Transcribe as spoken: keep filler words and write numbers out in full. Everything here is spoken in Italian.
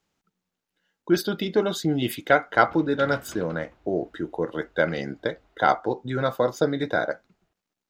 Questo titolo significa "capo della nazione" o, più correttamente, capo di una forza militare.